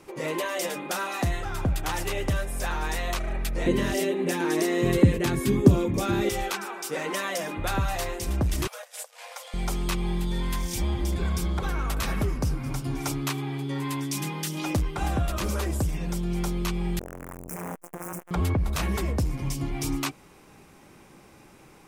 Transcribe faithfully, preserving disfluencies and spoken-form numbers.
Denya yemba eh, ade dansa eh. Denya yenda eh, dasu obaye. Denya yemba eh.